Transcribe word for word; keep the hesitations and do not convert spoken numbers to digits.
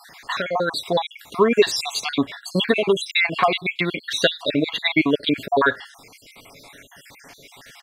trailers flying through this system, you can understand how you can do it yourself and what you may be looking for.